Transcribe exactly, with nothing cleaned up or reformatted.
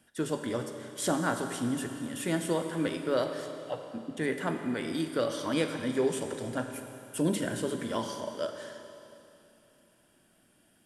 就是说比较像纳州平均水平。虽然说它每个呃，对它每一个行业可能有所不同，但总体来说是比较好的。